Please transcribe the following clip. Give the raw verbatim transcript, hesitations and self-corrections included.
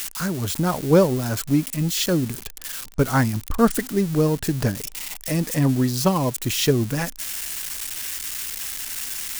I was not well last week and showed it, but I am perfectly well today and am resolved to show that